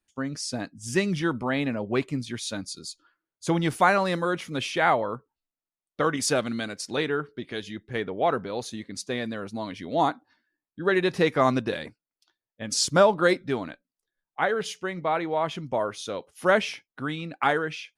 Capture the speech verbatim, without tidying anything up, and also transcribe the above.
spring scent zings your brain and awakens your senses. So when you finally emerge from the shower thirty-seven minutes later, because you pay the water bill so you can stay in there as long as you want, you're ready to take on the day and smell great doing it. Irish Spring Body Wash and Bar Soap. Fresh, green, Irish.